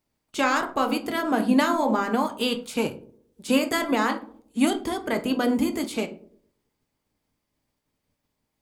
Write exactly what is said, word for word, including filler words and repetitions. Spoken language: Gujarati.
ચાર પવિત્ર મહિનાઓમાંનો એક છે, જે દરમિયાન યુદ્ધ પ્રતિબંધિત છે.